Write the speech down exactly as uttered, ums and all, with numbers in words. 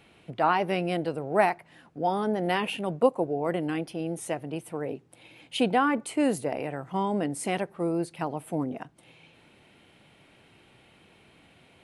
Diving into the wreck won the National Book Award in nineteen seventy-three. She died Tuesday at her home in Santa Cruz, California.